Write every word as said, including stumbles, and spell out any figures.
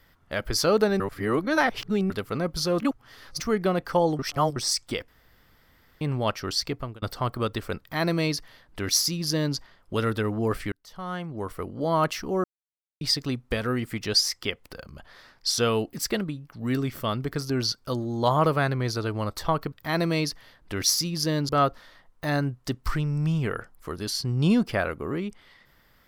episode, and if you're gonna actually a different episode, which we're gonna call Watch or Skip. In Watch or Skip, I'm gonna talk about different animes, their seasons, whether they're worth your time, worth a watch, or basically better if you just skip them. So it's gonna be really fun because there's a lot of animes that I want to talk about. Animes, their seasons about, and the premiere for this new category